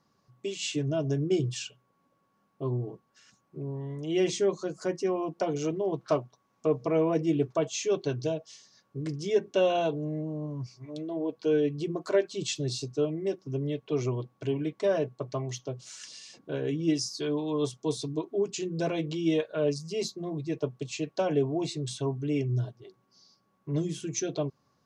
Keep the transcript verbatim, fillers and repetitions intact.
пищи надо меньше. Вот. Я еще хотел также, ну, вот так проводили подсчеты, да, где-то, ну, вот демократичность этого метода мне тоже вот привлекает, потому что есть способы очень дорогие, а здесь, ну, где-то почитали восемьдесят рублей на день. Ну и с учетом